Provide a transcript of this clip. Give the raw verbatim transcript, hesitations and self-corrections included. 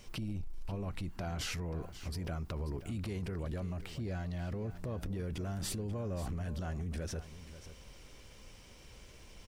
kialakításról, az iránta való igényről, vagy annak hiányáról Pap György Lászlóval, a Medlány ügyvezető